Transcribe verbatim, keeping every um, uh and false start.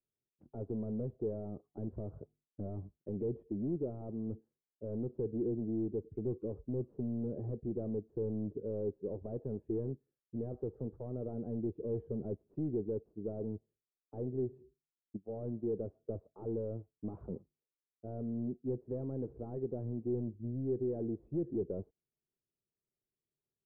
Also man möchte ja einfach ja, engaged User haben, äh, Nutzer, die irgendwie das Produkt auch nutzen, happy damit sind, äh, es auch weiterempfehlen. Und ihr habt das von vornherein eigentlich euch schon als Ziel gesetzt, zu sagen, eigentlich wollen wir, dass das alle machen. Ähm, jetzt wäre meine Frage dahingehend, wie realisiert ihr das?